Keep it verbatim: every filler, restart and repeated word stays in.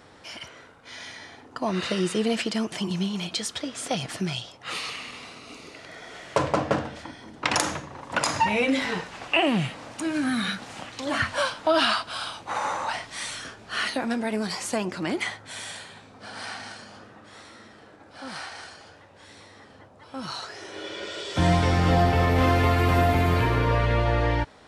Go on, please. Even if you don't think you mean it, just please say it for me. In. Oh. I don't remember anyone saying come in. Oh. Oh.